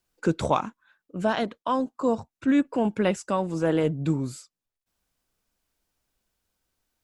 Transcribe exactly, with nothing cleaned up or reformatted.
que trois va être encore plus complexe quand vous allez être douze.